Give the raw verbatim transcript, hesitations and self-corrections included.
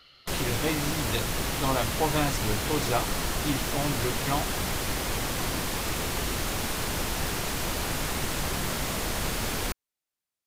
Il réside dans la province de Tosa. Il fonde le clan